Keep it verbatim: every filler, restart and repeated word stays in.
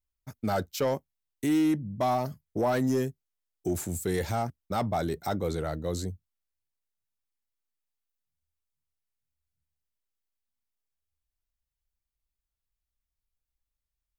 na-achọ ịbawanye ofufe ha n'abalị a gọziri agọzi.